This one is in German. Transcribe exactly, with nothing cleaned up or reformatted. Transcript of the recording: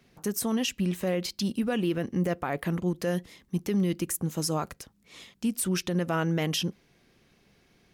Wartezone Spielfeld die Überlebenden der Balkanroute mit dem Nötigsten versorgt. Die Zustände waren menschen